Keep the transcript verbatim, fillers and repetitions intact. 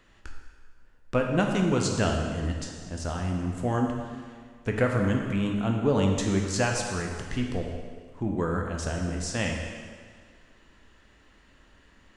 But nothing was done in it, as I am informed, the government being unwilling to exasperate the people, who were, as I may say,